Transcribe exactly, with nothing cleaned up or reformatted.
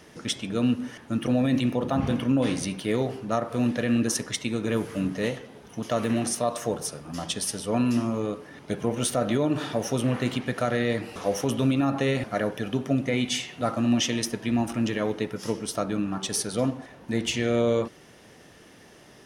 Câștigăm într-un moment important pentru noi, zic eu, dar pe un teren unde se câștigă greu puncte. U T A a demonstrat forță în acest sezon. Pe propriul stadion au fost multe echipe care au fost dominate, care au pierdut puncte aici. Dacă nu mă înșel, este prima înfrângere a U T A-i pe propriul stadion în acest sezon. Deci